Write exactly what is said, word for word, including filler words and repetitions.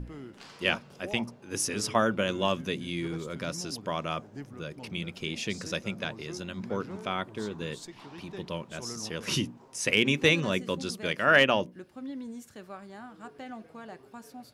Yeah, I think this is hard, but I love that you, Augustus, brought up the communication, because I think that is an important factor, that people don't necessarily say anything. Like, they'll just be like, all right, I'll...